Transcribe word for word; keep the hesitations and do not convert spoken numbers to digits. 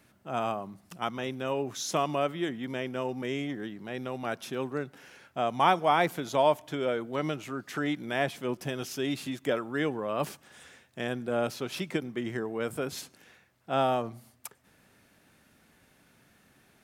Um, I may know some of you, or you may know me, or you may know my children. Uh, my wife is off to a women's retreat in Nashville, Tennessee. She's got it real rough, and uh, so she couldn't be here with us. Um,